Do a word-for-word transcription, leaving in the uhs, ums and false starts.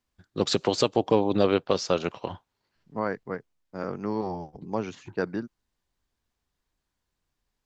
Donc c'est pour ça pourquoi vous n'avez pas ça, je crois. Ouais, ouais. Euh, nous, on- moi, je suis kabyle.